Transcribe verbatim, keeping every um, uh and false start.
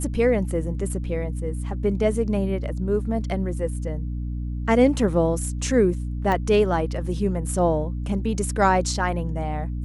appearances and disappearances have been designated as movement and resistance. At intervals, truth, that daylight of the human soul, can be descried shining there.